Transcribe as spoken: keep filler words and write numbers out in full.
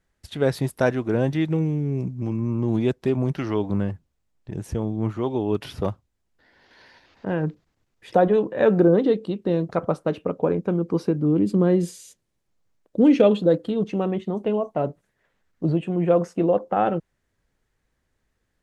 Se tivesse um estádio grande, não, não ia ter muito jogo, né? Ia ser um jogo ou outro só. É, o estádio é grande aqui, tem capacidade para quarenta mil torcedores, mas com os jogos daqui, ultimamente não tem lotado. Os últimos jogos que lotaram